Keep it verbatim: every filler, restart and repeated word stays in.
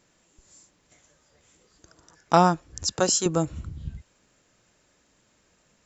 а спасибо